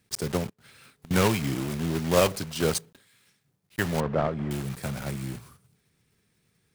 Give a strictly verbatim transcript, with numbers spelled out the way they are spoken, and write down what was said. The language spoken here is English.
that don't know you, and we would love to just hear more about you and kind of how you